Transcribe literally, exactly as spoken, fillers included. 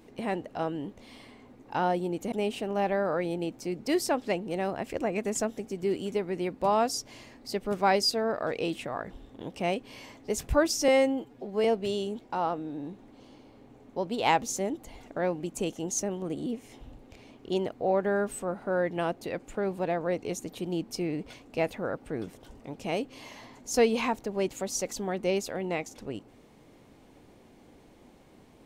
hand um uh you need to have a resignation letter, or you need to do something. You know, I feel like it is something to do either with your boss, supervisor, or H R. Okay, this person will be um will be absent, or will be taking some leave in order for her not to approve whatever it is that you need to get her approved. Okay, so you have to wait for six more days or next week.